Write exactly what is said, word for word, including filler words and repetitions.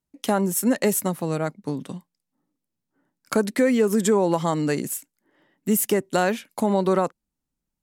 kendisini esnaf olarak buldu. Kadıköy Yazıcıoğlu Han'dayız. Disketler, Commodore